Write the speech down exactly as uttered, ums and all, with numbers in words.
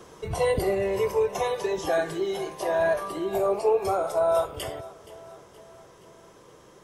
Itenderi gutembesha hirya iyo mu mahanga